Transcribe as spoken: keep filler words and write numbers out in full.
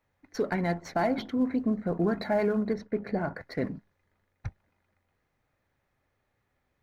zu einer zweistufigen Verurteilung des Beklagten.